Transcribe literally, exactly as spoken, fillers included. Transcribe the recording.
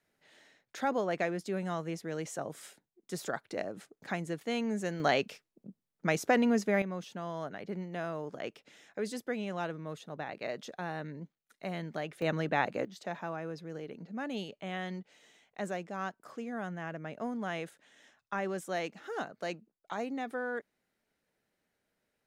trouble. Like I was doing all these really self-destructive kinds of things, and like my spending was very emotional, and I didn't know, like I was just bringing a lot of emotional baggage um, and like family baggage to how I was relating to money. And as I got clear on that in my own life, I was like, huh, like I never